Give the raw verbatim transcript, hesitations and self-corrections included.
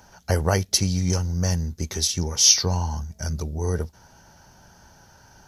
I write to you young men because you are strong, and the word of